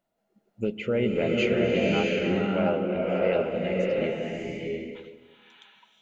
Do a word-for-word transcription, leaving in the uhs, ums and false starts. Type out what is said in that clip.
The trade venture did not do well and failed the next year.